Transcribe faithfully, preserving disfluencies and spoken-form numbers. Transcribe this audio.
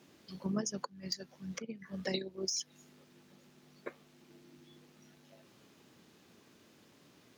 ubwo maze akomereza ku ndirimbo ‘Ndayoboza’